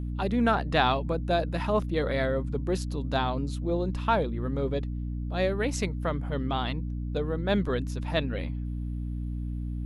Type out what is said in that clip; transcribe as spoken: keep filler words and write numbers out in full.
I do not doubt but that the healthier air of the Bristol Downs will entirely remove it, by erasing from her mind the remembrance of Henry.